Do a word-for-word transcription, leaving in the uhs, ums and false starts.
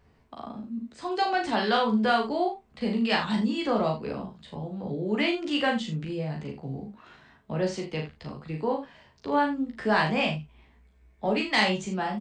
어 성적만 잘 나온다고 되는 게 아니더라고요. 정말 오랜 기간 준비해야 되고 어렸을 때부터. 그리고 또한 그 안에 어린 나이지만